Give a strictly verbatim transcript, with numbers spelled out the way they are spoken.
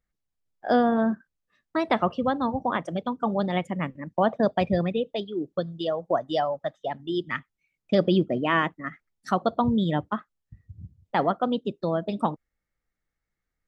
เออไม่แต่เขาคิดว่าน้องก็คงอาจจะไม่ต้องกังวลอะไรขนาดนั้นเพราะว่าเธอไปเธอไม่ได้ไปอยู่คนเดียวหัวเดียวกระเทียมรีบนะเธอไปอยู่กับญาตินะเขาก็ต้องมีแล้วปะแต่ว่าก็มีติดตัวไว้เป็นของ